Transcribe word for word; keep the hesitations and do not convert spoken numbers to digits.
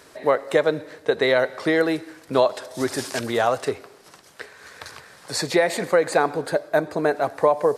given that they are clearly not rooted in reality. The suggestion, for example, to implement a proper